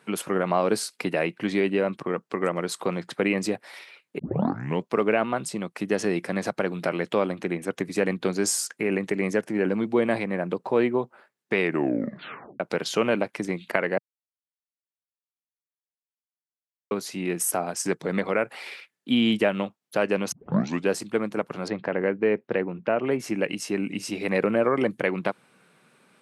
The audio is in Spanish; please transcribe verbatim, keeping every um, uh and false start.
los programadores que ya inclusive llevan progr- programadores con experiencia, eh, no programan, sino que ya se dedican es a preguntarle todo a la inteligencia artificial. Entonces, eh, la inteligencia artificial es muy buena generando código, pero la persona es la que se encarga o si, está, si se puede mejorar y ya no, o sea, ya no es, ya simplemente la persona se encarga de preguntarle y si, la, y si, el, y si genera un error le pregunta